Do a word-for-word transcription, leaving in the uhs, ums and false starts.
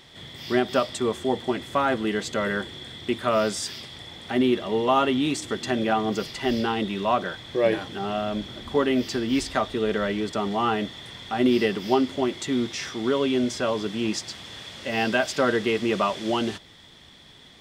ramped up to a four point five liter starter because I need a lot of yeast for ten gallons of ten ninety lager. Right. Um, according to the yeast calculator I used online, I needed one point two trillion cells of yeast, and that starter gave me about one